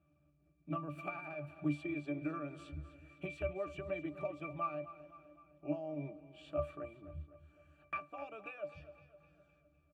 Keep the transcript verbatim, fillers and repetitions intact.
Number five, we see his endurance. He said, worship me because of my long suffering. I thought of this.